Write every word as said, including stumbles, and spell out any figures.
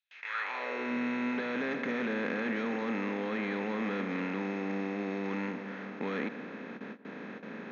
وإن لك لأجرا غير ممنون.